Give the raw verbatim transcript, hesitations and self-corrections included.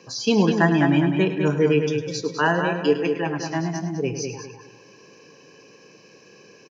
simultáneamente los derechos de su padre y reclamaciones en Grecia.